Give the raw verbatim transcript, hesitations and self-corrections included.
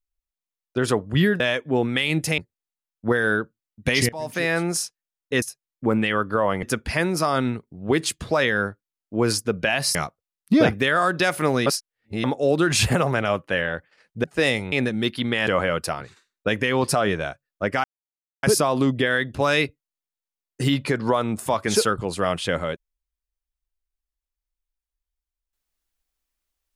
There's a weird that will maintain where baseball fans, it's when they were growing. It depends on which player was the best. Yeah. yeah. Like there are definitely some older gentlemen out there. The thing in that Mickey Mantle, Shohei Ohtani, like they will tell you that. Like I, I but, saw Lou Gehrig play. He could run fucking so, circles around Shohei.